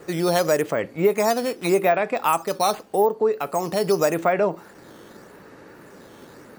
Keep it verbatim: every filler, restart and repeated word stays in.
You have verified, ये कह रहा है ये कह रहा है कि आपके पास और कोई अकाउंट है जो वेरीफाइड हो।